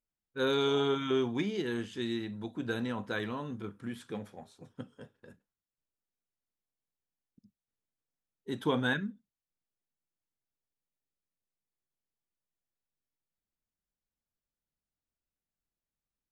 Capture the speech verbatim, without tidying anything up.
Euh, oui, euh, j'ai beaucoup d'années en Thaïlande, plus qu'en France. Et toi-même?